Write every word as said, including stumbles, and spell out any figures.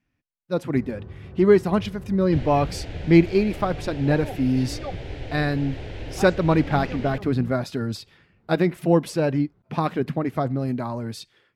That's what he did. He raised one hundred fifty million bucks, made eighty-five percent net of fees, and sent the money packing back to his investors. I think Forbes said he pocketed twenty-five million dollars